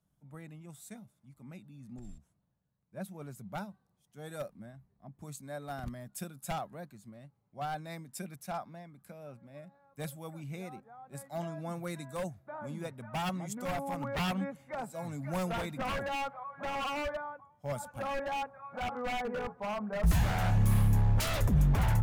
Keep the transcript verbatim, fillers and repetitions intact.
bread in yourself. You can make these moves. That's what it's about. Straight up, man. I'm pushing that line, man, to the top records, man. Why I name it To the Top, man? Because, man, that's where we headed. There's only one way to go. When you at the bottom, you start from the bottom, there's only one way to go. Horsepower. Right here from the side.